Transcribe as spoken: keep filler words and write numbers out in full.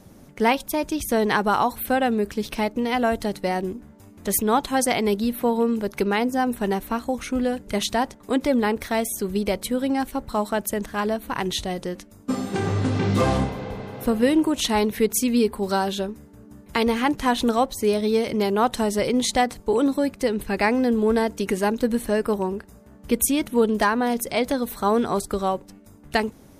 Gleichzeitig sollen aber auch Fördermöglichkeiten erläutert werden. Das Nordhäuser Energieforum wird gemeinsam von der Fachhochschule, der Stadt und dem Landkreis sowie der Thüringer Verbraucherzentrale veranstaltet. Verwöhngutschein für Zivilcourage. Eine Handtaschenraubserie in der Nordhäuser Innenstadt beunruhigte im vergangenen Monat die gesamte Bevölkerung. Gezielt wurden damals ältere Frauen ausgeraubt. Dank